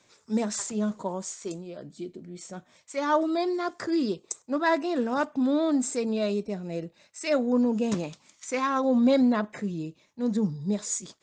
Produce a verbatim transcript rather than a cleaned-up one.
Merci encore, Seigneur Dieu Tout-Puissant. C'est à vous même n'a crié. Nous pas gagner l'autre monde, Seigneur éternel. C'est où nous gagnons. C'est à vous même n'a crié. Nous disons merci.